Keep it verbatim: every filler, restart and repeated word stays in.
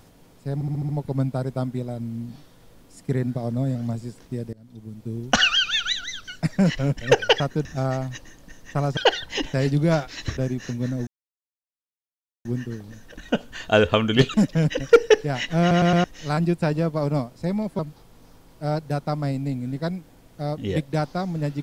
Saya mau komentari tampilan screen Pak Ono yang masih setia dengan Ubuntu. Satu, uh, salah satu, saya juga dari pengguna Ubuntu. Alhamdulillah. Ya, uh, lanjut saja Pak Ono. Saya mau uh, data mining. Ini kan uh, yeah. Big data menyajikan